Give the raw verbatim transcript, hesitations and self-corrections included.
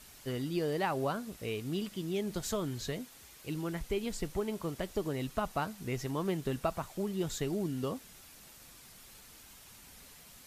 del lío del agua, eh, mil quinientos once, el monasterio se pone en contacto con el Papa de ese momento, el Papa Julio segundo,